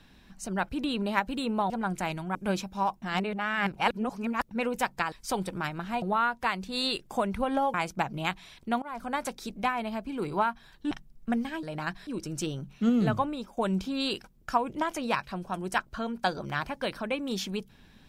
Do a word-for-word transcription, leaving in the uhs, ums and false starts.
สำหรับพี่ดีมนะคะพี่ดีมมองกำลังใจน้องรักโดยเฉพาะหาเดือนหน้าแอปนกยิ้มรักไม่รู้จักกันส่งจดหมายมาให้ว่าการที่คนทั่วโลกไลฟ์แบบนี้น้องรายเขาน่าจะคิดได้นะคะพี่หลุยว่ามันน่าเลยนะอยู่จริงๆแล้วก็มีคนที่เขาน่าจะอยากทำความรู้จักเพิ่มเติมนะถ้าเกิดเขาได้มีชีวิต